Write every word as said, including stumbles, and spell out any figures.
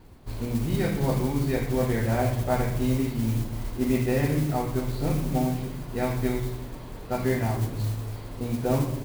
Envia a tua luz e a tua verdade para que ele guie, e me leve ao teu santo monte e aos teus tabernáculos. Então